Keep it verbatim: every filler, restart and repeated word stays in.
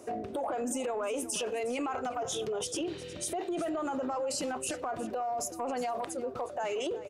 duchem zero waste, żeby nie marnować żywności. Świetnie będą nadawały się na przykład do stworzenia owocowych koktajli.